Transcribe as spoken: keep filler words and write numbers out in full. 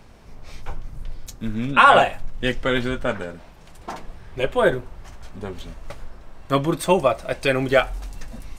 Mhm, ale... Jak pojedeš retardér? Nepojedu. Dobře. No budu couvat, ať to jenom udělá.